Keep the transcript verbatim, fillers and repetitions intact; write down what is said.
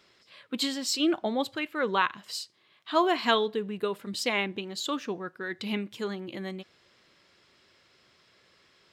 which is a scene almost played for laughs. How the hell did we go from Sam being a social worker to him killing in the name?